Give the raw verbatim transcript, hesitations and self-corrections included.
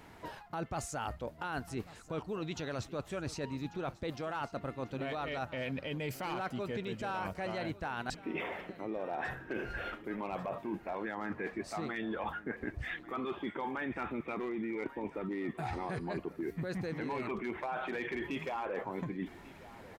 al passato, anzi qualcuno dice che la situazione sia addirittura peggiorata per quanto riguarda è, è, è nei fatti la continuità cagliaritana. Sì, allora prima una battuta, ovviamente si sta sì. meglio quando si commenta senza ruoli di responsabilità, no? È molto più, è, è molto più facile criticare, come si dice.